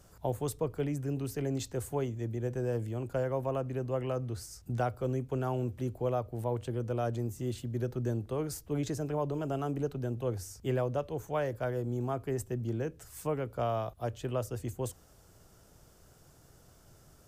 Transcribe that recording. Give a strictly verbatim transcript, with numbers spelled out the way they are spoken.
Au fost păcăliți dându-se-le niște foi de bilete de avion care erau valabile doar la dus. Dacă nu-i puneau un plicul ăla cu voucherele de la agenție și biletul de întors, turiștii se întrebau, dom'le, dar n-am biletul de întors. Ei le-au dat o foaie care mima că este bilet, fără ca acela să fi fost